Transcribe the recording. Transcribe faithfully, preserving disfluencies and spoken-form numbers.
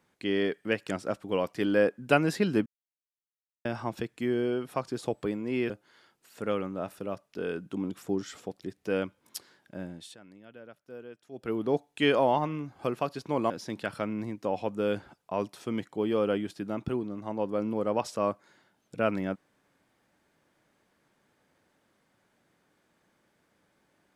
veckans F B K-lag till Dennis Hildeby. Han fick ju faktiskt hoppa in i Frölunda för att Dominik Fors fått lite eh, känningar där efter två perioder. Och ja, han höll faktiskt nollan. Sen kanske han inte hade allt för mycket att göra just i den perioden. Han hade väl några vassa räddningar.